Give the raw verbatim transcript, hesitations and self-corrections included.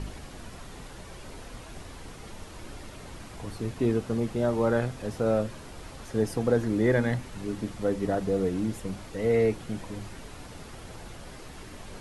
Com certeza, também tem agora essa seleção brasileira, né? Ver o que que vai virar dela aí, sem técnico.